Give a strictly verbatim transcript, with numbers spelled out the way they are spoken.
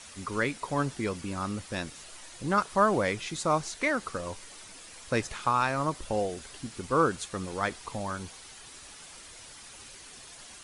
great cornfield beyond the fence, and not far away she saw a scarecrow placed high on a pole to keep the birds from the ripe corn.